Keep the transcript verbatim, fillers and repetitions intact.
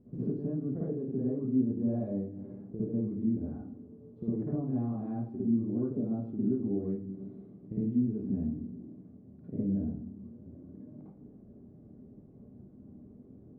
And we pray that today would be the day that they would do that. So we come now and ask that you would work in us for your glory. In Jesus' name, amen.